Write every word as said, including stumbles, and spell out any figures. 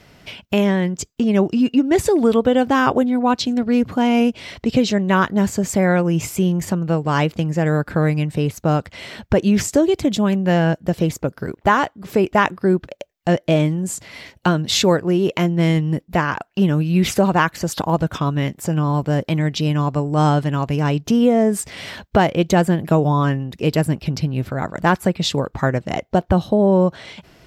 And, you know, you, you miss a little bit of that when you're watching the replay because you're not necessarily seeing some of the live things that are occurring in Facebook, but you still get to join the, the Facebook group. That, that group Uh, ends um, shortly. And then that, you know, you still have access to all the comments and all the energy and all the love and all the ideas, but it doesn't go on. It doesn't continue forever. That's like a short part of it. But the whole